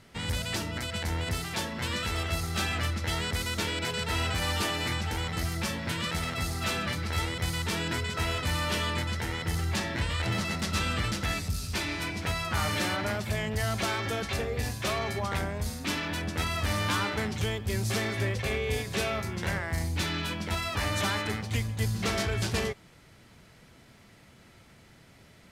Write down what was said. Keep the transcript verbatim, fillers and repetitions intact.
Taste of wine. I've been drinking since the age of nine. I tried to kick it, but it's taken.